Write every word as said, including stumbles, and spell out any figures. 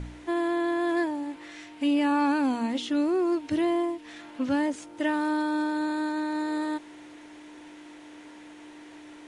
या शुभ्र वस्त्रा